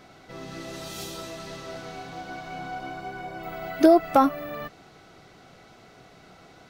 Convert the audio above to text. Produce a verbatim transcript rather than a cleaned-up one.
どうっぱ？